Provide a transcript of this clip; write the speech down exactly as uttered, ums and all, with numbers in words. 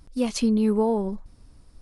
Yet he knew all.